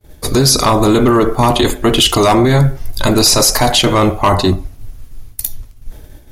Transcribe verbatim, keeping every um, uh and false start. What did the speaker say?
These are the Liberal Party of British Columbia and the Saskatchewan Party.